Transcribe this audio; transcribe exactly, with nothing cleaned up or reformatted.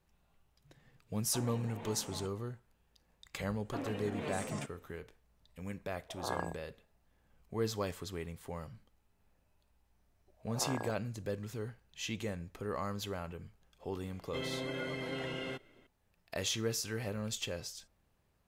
Once their moment of bliss was over, Caramel put their baby back into her crib and went back to his own bed, where his wife was waiting for him. Once he had gotten into bed with her, she again put her arms around him, holding him close. As she rested her head on his chest,